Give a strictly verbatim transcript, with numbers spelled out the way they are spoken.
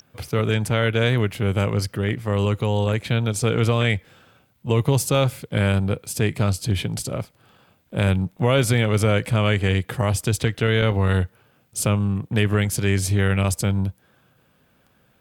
throughout the entire day, which I thought was great for a local election. And so it was only local stuff and state constitution stuff. And what I was doing, it was a kind of like a cross district area where some neighboring cities here in Austin